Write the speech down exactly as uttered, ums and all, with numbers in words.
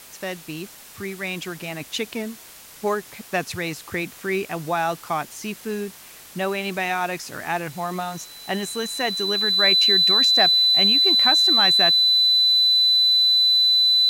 fed beef, free-range organic chicken, pork that's raised crate-free, and wild-caught seafood. No antibiotics or added hormones. And as Liz said, delivered right to your doorstep. And you can customize that